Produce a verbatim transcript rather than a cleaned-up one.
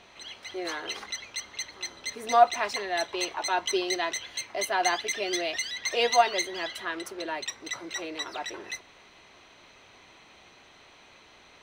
You know, he's more passionate about being, about being like a South African, where everyone doesn't have time to be like complaining about being like